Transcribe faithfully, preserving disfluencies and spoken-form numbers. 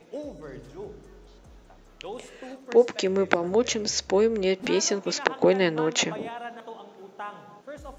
Попки мы помучим, спой мне песенку спокойной ночи.